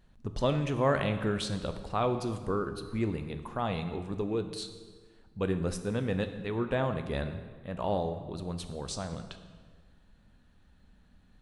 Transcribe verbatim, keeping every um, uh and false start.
The plunge of our anchor sent up clouds of birds wheeling and crying over the woods. But in less than a minute they were down again, and all was once more silent.